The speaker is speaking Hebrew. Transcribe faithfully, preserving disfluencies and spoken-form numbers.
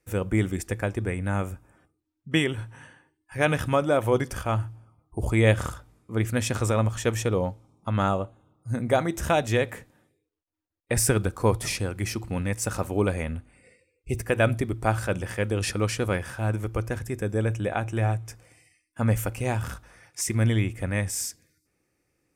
ורביל והסתכלתי בעיניו. ביל, היה נחמד לעבוד איתך. הוא חייך, ולפני שחזר למחשב שלו, אמר, גם איתך, ג'ק. עשר דקות שהרגישו כמו נצח עברו להן. התקדמתי בפחד לחדר שלוש שבע אחד ופתחתי את הדלת לאט לאט. המפקח סימן לי להיכנס.